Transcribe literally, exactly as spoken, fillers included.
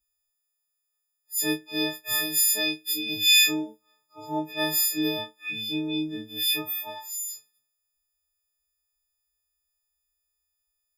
C'était un sec qui est chaud, remplacer la plus humide de surface.